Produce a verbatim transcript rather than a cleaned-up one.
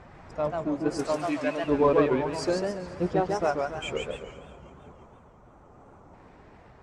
تا خوزستان دیدن دوباره یونسه یکم سخت شده.